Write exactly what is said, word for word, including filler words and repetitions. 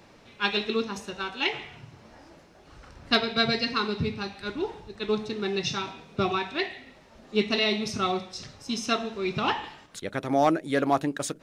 አገልግሎት አሰጣጥ ላይ በበጀት አመቱ የታቀዱ እቅዶችን መነሻ በማድረግ የተለያዩ ስራዎች ሲሰሩ ቆይተዋል። የከተማዋን የልማት እንቅስቃሴ